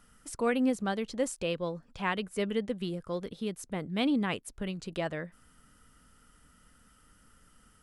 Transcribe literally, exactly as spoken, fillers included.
Escorting his mother to the stable, Tad exhibited the vehicle that he had spent many nights putting together.